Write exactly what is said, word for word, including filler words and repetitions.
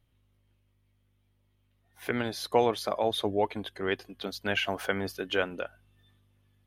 Feminist scholars are also working to create a transnational feminist agenda.